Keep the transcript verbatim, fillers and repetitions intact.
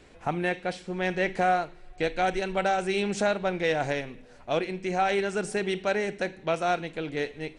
हमने कश्फ में देखा कि कादियान बड़ा अजीम शहर बन गया है और इंतहाई नज़र से भी परे तक बाजार निकल गए